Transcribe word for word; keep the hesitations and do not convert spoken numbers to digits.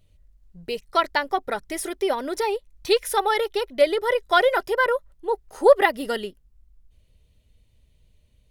Becker ତାଙ୍କ ପ୍ରତିଶ୍ରୁତି ଅନୁଯାୟୀ ଠିକ୍ ସମୟରେ କେକ୍ ଡେଲିଭରି କରିନଥିବାରୁ ମୁଁ ଖୁବ୍ ରାଗିଗଲି।